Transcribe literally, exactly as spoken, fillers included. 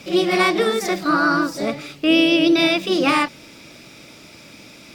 Vive la douce France, une fille à